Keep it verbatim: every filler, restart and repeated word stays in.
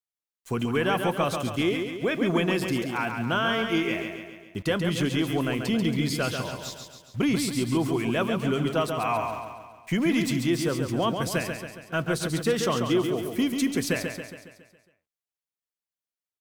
For the weather forecast today, will be Wednesday at nine A M The temperature dey for nineteen degrees Celsius. Breeze dey blow for eleven kilometers per hour. Humidity dey seventy-one percent and precipitation dey for fifty percent.